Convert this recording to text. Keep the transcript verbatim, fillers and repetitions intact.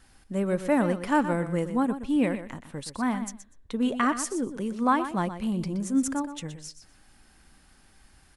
They were fairly covered with what appeared, at first glance, to be absolutely lifelike paintings and sculptures.